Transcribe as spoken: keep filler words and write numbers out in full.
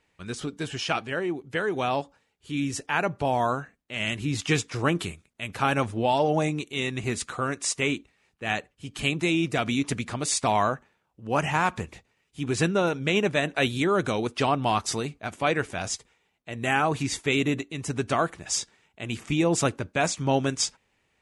And this was, this was shot very, very well. He's at a bar and he's just drinking and kind of wallowing in his current state that he came to A E W to become a star. What happened? He was in the main event a year ago with Jon Moxley at Fyter Fest, and now he's faded into the darkness. And he feels like the best moments